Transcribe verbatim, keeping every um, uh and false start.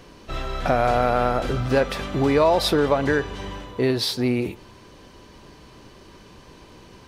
uh, that we all serve under is the